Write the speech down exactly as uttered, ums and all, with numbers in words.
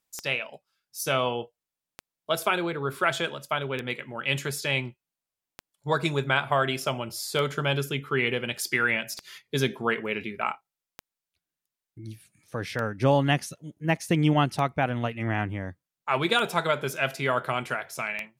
stale. So let's find a way to refresh it. Let's find a way to make it more interesting. Working with Matt Hardy, someone so tremendously creative and experienced, is a great way to do that. For sure. Joel, next next thing you want to talk about in lightning round here. Uh, we got to talk about this F T R contract signing.